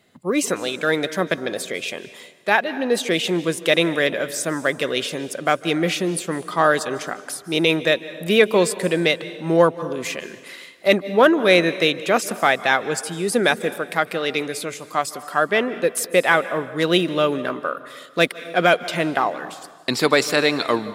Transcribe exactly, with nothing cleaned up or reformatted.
recently during the Trump administration. That administration was getting rid of some regulations about the emissions from cars and trucks, meaning that vehicles could emit more pollution. And one way that they justified that was to use a method for calculating the social cost of carbon that spit out a really low number, like about ten dollars. And so by setting a